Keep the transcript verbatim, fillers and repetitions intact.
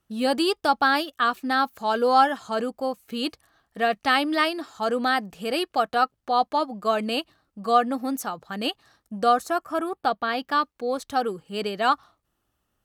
यदि तपाईँ आफ्ना फलोअरहरूको फिड र टाइमलाइनहरूमा धेरै पटक पपअप गर्ने गर्नुहुन्छ भने दर्शकहरू तपाईँका पोस्टहरू हेरेर